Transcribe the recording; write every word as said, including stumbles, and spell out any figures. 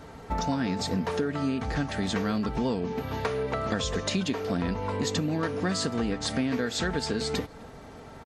Clients in thirty-eight countries around the globe. Our strategic plan is to more aggressively expand our services to